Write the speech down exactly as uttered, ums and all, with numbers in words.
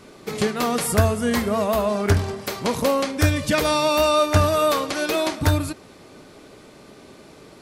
که ناسازگاره بخون دل کلام